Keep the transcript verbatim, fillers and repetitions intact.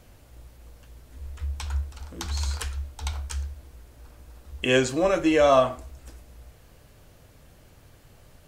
oops, is one of the uh,